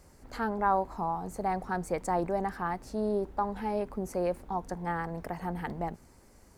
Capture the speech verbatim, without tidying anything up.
ทางเราขอแสดงความเสียใจด้วยนะคะที่ต้องให้คุณเซฟออกจากงานกระทันหันแบบ